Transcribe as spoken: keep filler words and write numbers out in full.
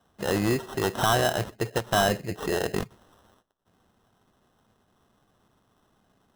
are used to retire a specified security.